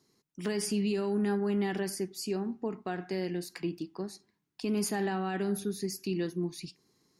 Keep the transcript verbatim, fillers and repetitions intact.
Recibió una buena recepción por parte de los críticos, quienes alabaron sus estilos musicales.